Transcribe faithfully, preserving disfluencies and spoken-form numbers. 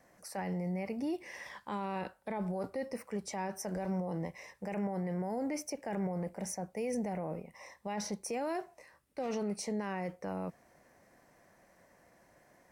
сексуальной энергии работают и включаются гормоны. Гормоны молодости, гормоны красоты и здоровья. Ваше тело тоже начинает